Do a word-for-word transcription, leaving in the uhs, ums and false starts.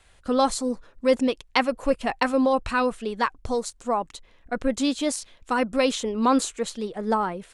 Colossal, rhythmic, ever quicker, ever more powerfully that pulse throbbed, a prodigious vibration monstrously alive.